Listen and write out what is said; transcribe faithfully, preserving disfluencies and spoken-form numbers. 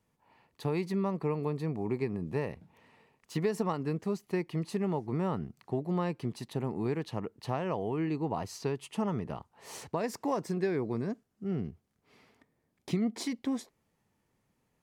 저희 집만 그런 건지는 모르겠는데 집에서 만든 토스트에 김치를 먹으면 고구마의 김치처럼 의외로 잘, 잘 어울리고 맛있어요. 추천합니다. 맛있을 것 같은데요, 요거는? 음. 김치 토스트